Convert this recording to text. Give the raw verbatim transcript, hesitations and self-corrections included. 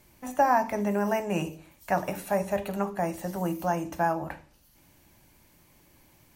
Mae'n da ganddyn nhw eleni gael effaith ar gefnogaeth y ddwy blaid fawr.